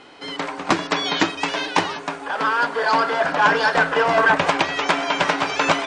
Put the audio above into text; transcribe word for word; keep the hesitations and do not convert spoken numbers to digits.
तमाम गिरोह दे अख्तियारियां दे प्यो